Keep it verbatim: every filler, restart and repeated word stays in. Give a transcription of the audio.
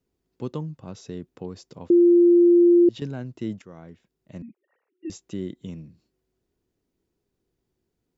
Potong Pasir Post Office, Vigilante Drive, and Istay Inn.